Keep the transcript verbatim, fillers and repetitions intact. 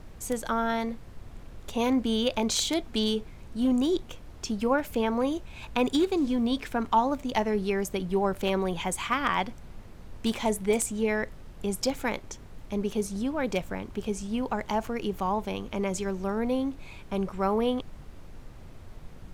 is on can be and should be unique to your family, and even unique from all of the other years that your family has had, because this year is different, and because you are different, because you are ever evolving. And as you're learning and growing,